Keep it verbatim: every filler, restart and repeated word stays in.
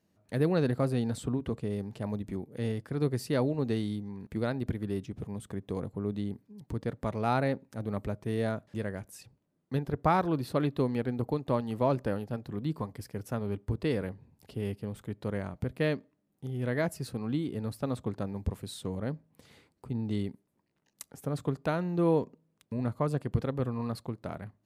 Ed è una delle cose in assoluto che che amo di più e credo che sia uno dei, mhmm, più grandi privilegi per uno scrittore, quello di poter parlare ad una platea di ragazzi. Mentre parlo di solito mi rendo conto ogni volta, e ogni tanto lo dico anche scherzando, del potere che che uno scrittore ha, perché i ragazzi sono lì e non stanno ascoltando un professore, quindi stanno ascoltando una cosa che potrebbero non ascoltare.